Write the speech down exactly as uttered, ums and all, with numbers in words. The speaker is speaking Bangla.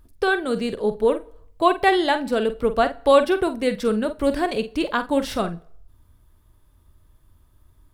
উত্তর নদীর ওপর কোর্টাল্লাম জলপ্রপাত পর্যটকদের জন্য প্রধান একটি আকর্ষণ।